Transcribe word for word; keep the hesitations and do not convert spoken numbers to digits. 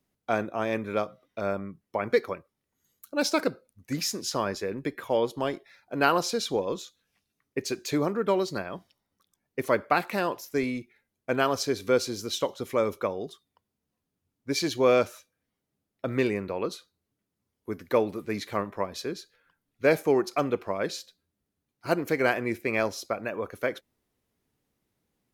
and I ended up um, buying Bitcoin. And I stuck a decent size in because my analysis was, it's at two hundred dollars now. If I back out the analysis versus the stock to flow of gold, this is worth a million dollars with the gold at these current prices. Therefore, it's underpriced. I hadn't figured out anything else about network effects.